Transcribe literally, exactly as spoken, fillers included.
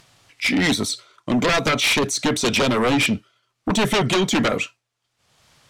Jesus, I'm glad that shit skips a generation. What do you feel guilty about?